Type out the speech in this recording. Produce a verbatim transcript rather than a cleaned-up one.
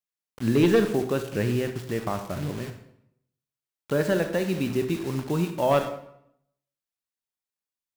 laser focused रही है पिछले पाँच सालों में, तो ऐसा लगता है कि बीजेपी उनको ही और